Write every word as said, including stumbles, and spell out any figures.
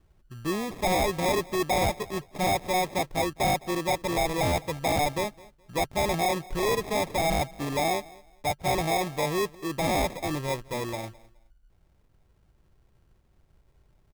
दू साल धरि पीबाक इच्छा सँ सफलतापूर्वक लड़लाक बाद जखन हम फेर सँ शराब पीलहुँ तखन हम बहुत उदास अनुभव कयलहुँ।